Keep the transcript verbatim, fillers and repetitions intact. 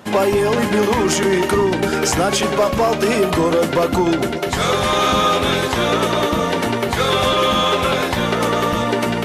Поел и белужью икру, значит попал ты в город Баку.